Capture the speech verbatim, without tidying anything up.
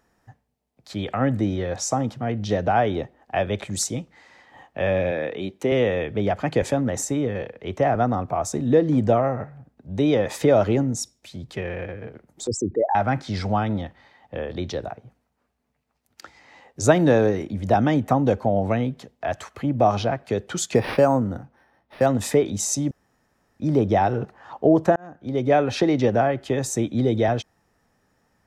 qui est un des euh, cinq maîtres Jedi avec Lucien, euh, était, euh, ben, il apprend que Fenn ben, euh, était avant dans le passé le leader des euh, Féorines, puis que ça, c'était avant qu'ils joignent euh, les Jedi. Zane, euh, évidemment, il tente de convaincre à tout prix Borjak que tout ce que Fenn, Fenn fait ici est illégal, autant illégal chez les Jedi que c'est illégal.